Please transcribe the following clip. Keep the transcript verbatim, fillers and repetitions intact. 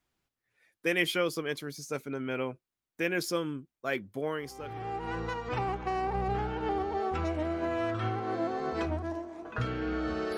Then they show some interesting stuff in the middle. Then there's some like boring stuff.